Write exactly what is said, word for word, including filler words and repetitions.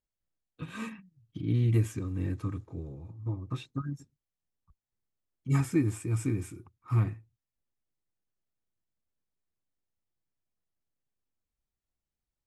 いいですよね、トルコ。まあ私大好き、安いです、安いです。はい。